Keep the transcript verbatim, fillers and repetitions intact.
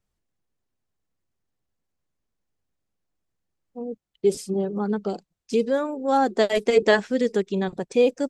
そうですね。まあなんか、自分はだいたいダフるときなんかテイク